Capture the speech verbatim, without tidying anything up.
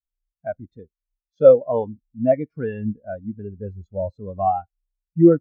Happy to. So, um, mega trend, uh, you've been in the business well, so have I. Fewer